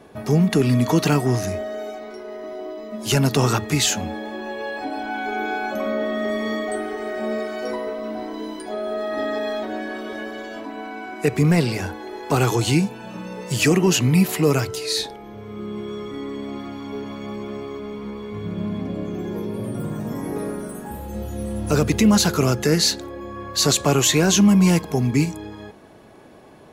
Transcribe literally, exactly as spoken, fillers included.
Μπούμ το ελληνικό τραγούδι. Για να το αγαπήσουν. Επιμέλεια. Παραγωγή Γιώργος Νι Φλωράκης. Αγαπητοί μας ακροατές, σας παρουσιάζουμε μια εκπομπή